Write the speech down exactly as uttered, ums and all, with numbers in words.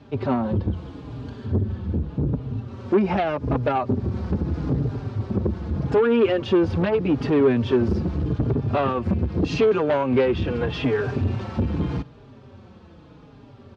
kind. We have about three inches, maybe two inches of shoot elongation this year.